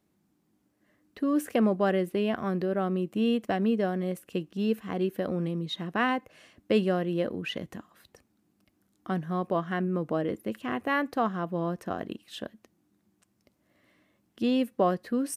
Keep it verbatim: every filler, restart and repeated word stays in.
توس که مبارزه آن دو را می دید و می دانست که گیف حریف او نمی شود، به یاری او شتافت. آنها با هم مبارزه کردند تا هوا تاریک شد. گیو با توس